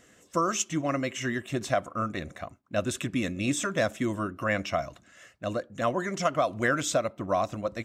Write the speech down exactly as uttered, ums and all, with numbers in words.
First, you want to make sure your kids have earned income. Now, this could be a niece or nephew or a grandchild. Now, let, now we're going to talk about where to set up the Roth and what they